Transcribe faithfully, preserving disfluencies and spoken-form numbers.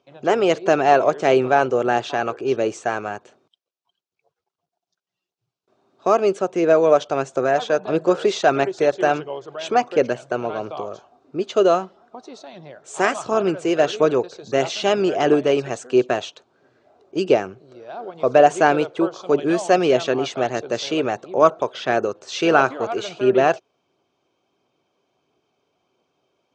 Nem értem el atyáim vándorlásának évei számát. harminchat éve olvastam ezt a verset, amikor frissen megtértem, és megkérdeztem magamtól. Micsoda? száz harminc éves vagyok, de semmi elődeimhez képest. Igen, ha beleszámítjuk, hogy ő személyesen ismerhette Sémet, Arpaksádot, Sélákot és Hébert,